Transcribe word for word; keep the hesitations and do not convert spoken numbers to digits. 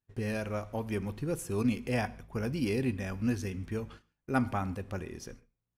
per ovvie motivazioni, e quella di ieri ne è un esempio lampante e palese.